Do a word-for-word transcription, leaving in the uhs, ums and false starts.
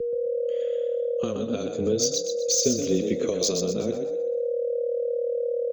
I'm an alchemist simply because I'm an alchemist.